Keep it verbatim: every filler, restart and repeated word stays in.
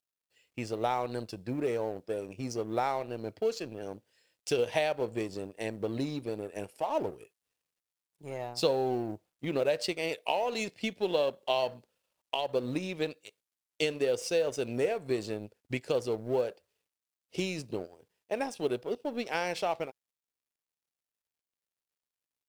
He's allowing them to do their own thing. He's allowing them and pushing them to have a vision and believe in it and follow it. Yeah. So, you know, that chick ain't, all these people are, are, are believing in themselves and their vision because of what he's doing. And that's what it, it's supposed to be iron sharpening